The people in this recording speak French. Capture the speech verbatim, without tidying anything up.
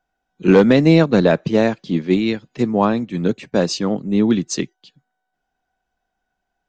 Le menhir de la pierre qui vire témoigne d'une occupation néolithique.